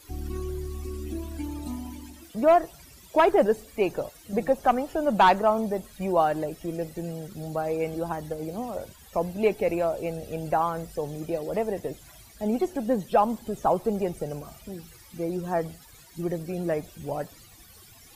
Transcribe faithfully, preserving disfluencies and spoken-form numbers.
You're quite a risk taker, because coming from the background that you are, like you lived in Mumbai and you had the, you know, probably a career in, in dance or media, whatever it is, and you just took this jump to South Indian cinema, mm. where you had, you would have been like, what?